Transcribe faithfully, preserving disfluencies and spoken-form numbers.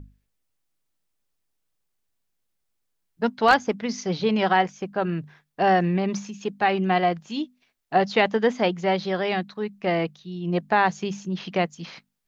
Donc toi, c'est plus général. C'est comme, euh, même si c'est pas une maladie, euh, tu as tendance à exagérer un truc, euh, qui n'est pas assez significatif.